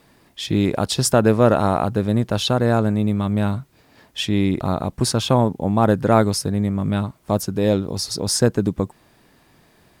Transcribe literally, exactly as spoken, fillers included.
Și acest adevăr a, a devenit așa real în inima mea și a, a pus așa o, o mare dragoste în inima mea față de El, o, o sete după